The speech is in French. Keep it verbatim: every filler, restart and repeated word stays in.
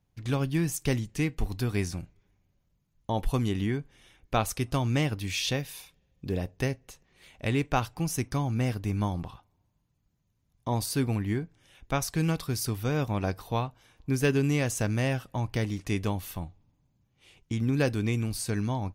Glorieuse qualité pour deux raisons. En premier lieu, parce qu'étant mère du chef, de la tête, elle est par conséquent mère des membres. En second lieu, parce que notre Sauveur en la croix nous a donné à sa mère en qualité d'enfant. Il nous l'a donné non seulement en